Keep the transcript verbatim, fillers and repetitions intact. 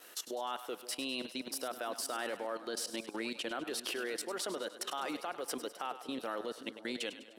swath of teams, even stuff outside of our listening region. I'm just curious, what are some of the top, you talked about some of the top teams in our listening region.